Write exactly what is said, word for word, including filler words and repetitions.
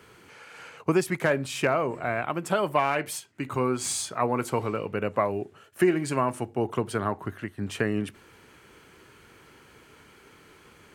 Well, this weekend's show, uh, I'm entitled Vibes because I want to talk a little bit about feelings around football clubs and how quickly it can change.